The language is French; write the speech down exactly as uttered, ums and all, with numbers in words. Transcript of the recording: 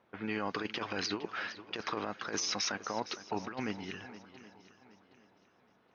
Avenue André Kervazo, quatre-vingt-treize, cent cinquante Aublanc-Mesnil